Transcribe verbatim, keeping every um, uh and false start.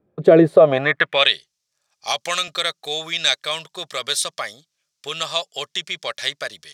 ଚାଳିଶ ମିନିଟ୍ ପରେ ଆପଣଙ୍କର କୋୱିନ୍ ଆକାଉଣ୍ଟକୁ ପ୍ରବେଶ ପାଇଁ ପୁନଃ ଓଟିପି ପଠାଇ ପାରିବେ।